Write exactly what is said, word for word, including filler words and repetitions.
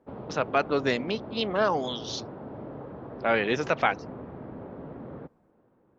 Los zapatos de Mickey Mouse. A ver, eso está fácil.